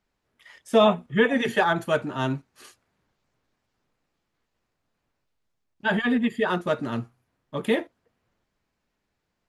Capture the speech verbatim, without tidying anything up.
So, hör dir die vier Antworten an. Na, hör dir die vier Antworten an. Okay?